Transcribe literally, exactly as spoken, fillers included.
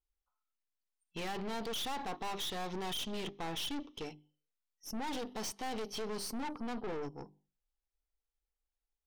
И одна душа, попавшая в наш мир по ошибке, сможет поставить его с ног на голову.